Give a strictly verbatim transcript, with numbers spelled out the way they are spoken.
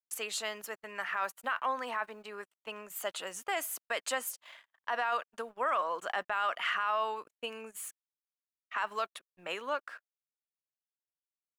conversations within the house, not only having to do with things such as this, but just about the world, about how things have looked, may look,